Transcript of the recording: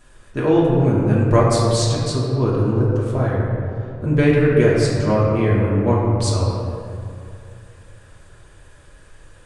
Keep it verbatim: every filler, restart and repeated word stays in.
The old woman then brought some sticks of wood and lit the fire, and bade her guest draw near and warm himself.